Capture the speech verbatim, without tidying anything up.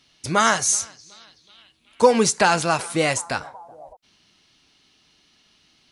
Mas, como estás la fiesta?